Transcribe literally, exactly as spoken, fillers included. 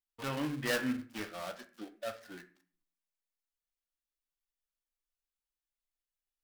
Forderungen werden geradezu erfüllt.